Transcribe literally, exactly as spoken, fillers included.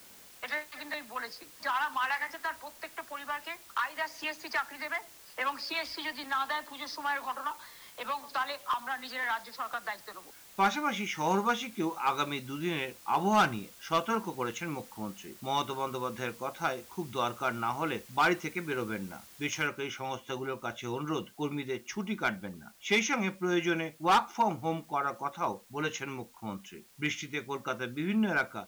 এটা কিন্তু আমি বলেছি, যারা মারা গেছে তার প্রত্যেকটা পরিবারকে আইদার সিএসসি চাকরি দেবে, এবং সিএসসি যদি না দেয় পুজোর সময়ের ঘটনা, এবং তাহলে আমরা নিজেরা রাজ্য সরকার দায়িত্ব নেব। পাশাপাশি শহরবাসীকেও আগামী দুদিনের আবহাওয়া নিয়ে সতর্ক করেছেন মুখ্যমন্ত্রী। মমতা বন্দ্যোপাধ্যায়ের কথায় খুব দরকার না হলে বাড়ি থেকে বেরোবেন না, বেসরকারি সংস্থাগুলোর কাছে অনুরোধ কর্মীদের ছুটি কাটবেন না, সেই সঙ্গে প্রয়োজনে ওয়ার্ক ফ্রম হোম করার কথাও বলেছেন মুখ্যমন্ত্রী। বৃষ্টিতে কলকাতার বিভিন্ন এলাকা